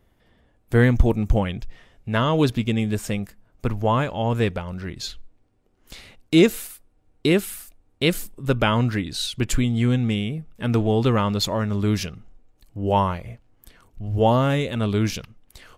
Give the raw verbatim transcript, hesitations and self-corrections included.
Very important point. Now I was beginning to think, but why are there boundaries? If, if, if the boundaries between you and me and the world around us are an illusion, why? Why an illusion?